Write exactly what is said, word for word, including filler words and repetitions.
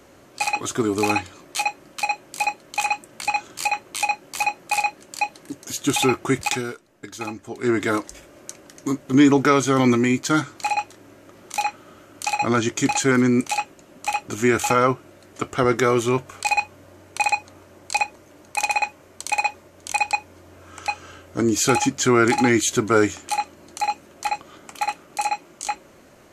Mas cadê o delay? It's just a quick uh, example. Here we go. The needle goes down on the meter, and as you keep turning the V F O, the power goes up. And you set it to where it needs to be.